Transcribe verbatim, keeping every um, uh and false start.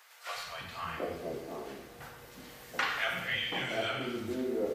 plus my time. After you do that,